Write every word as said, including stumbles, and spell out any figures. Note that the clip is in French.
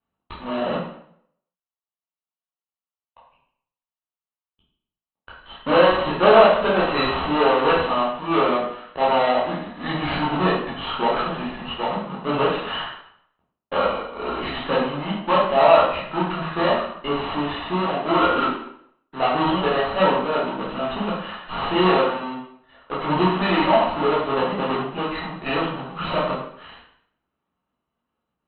Ouais, c'est pas grave, putain, mais c'est, c'est, euh, ouais, c'est un peu, euh, pendant une, une journée, une soirée, je crois que c'est juste une soirée, bon bref, euh, euh, jusqu'à minuit, quoi, t'as, tu peux tout faire, et c'est fait, en gros, la, le- la raison derrière ça, au-delà de passer un film, c'est euh, pour défouler les gens, parce que le reste de l'année, bah, il y a beaucoup moins de thunes, et les gens sont beaucoup plus sympas.